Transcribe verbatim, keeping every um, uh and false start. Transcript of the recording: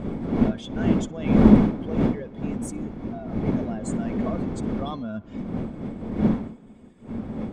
Uh, Shania Twain played here at P N C uh, Arena last night, causing some drama.